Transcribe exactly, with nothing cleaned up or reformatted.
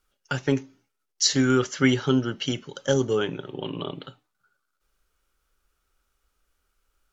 I think two or three hundred people elbowing one another.